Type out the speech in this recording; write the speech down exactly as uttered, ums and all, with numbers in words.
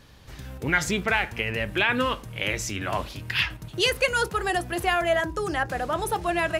Una cifra que de plano es ilógica. Y es que no es por menospreciar a Aurel Antuna, pero vamos a poner de